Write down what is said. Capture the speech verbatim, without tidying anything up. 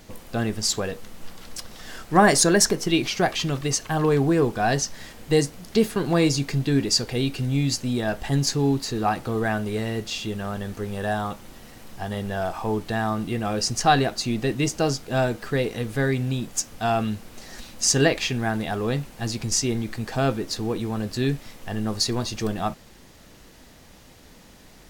Don't even sweat it. Right, so let's get to the extraction of this alloy wheel, guys. There's different ways you can do this, okay? You can use the uh, pen tool to like go around the edge, you know, and then bring it out, and then uh, hold down, you know, it's entirely up to you. This does uh, create a very neat um, selection around the alloy, as you can see, and you can curve it to what you want to do, and then obviously once you join it up,